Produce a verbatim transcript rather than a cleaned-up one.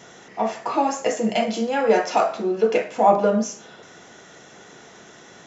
Of course, as an engineer we are taught to look at problems